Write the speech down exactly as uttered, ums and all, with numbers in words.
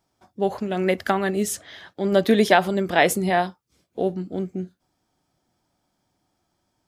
wochenlang nicht gegangen ist. Und natürlich auch von den Preisen her oben, unten.